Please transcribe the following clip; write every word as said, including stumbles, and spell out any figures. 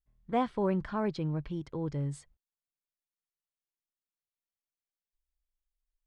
therefore encouraging repeat orders.